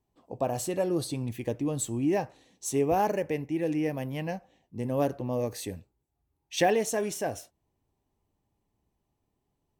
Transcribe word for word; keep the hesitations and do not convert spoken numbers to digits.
o para hacer algo significativo en su vida, se va a arrepentir el día de mañana de no haber tomado acción. Ya les avisás.